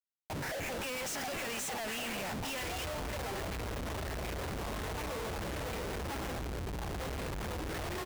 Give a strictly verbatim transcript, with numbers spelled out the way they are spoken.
Porque eso es lo que dice la Biblia. Y ahí